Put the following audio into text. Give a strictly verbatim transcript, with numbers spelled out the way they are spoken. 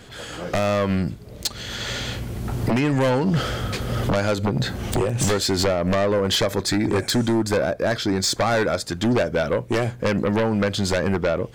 Um, me and Roan, my husband, yes. versus uh, Marlo and Shuffle T. Yes. They're two dudes that actually inspired us to do that battle. Yeah. And Roan mentions that in the battle.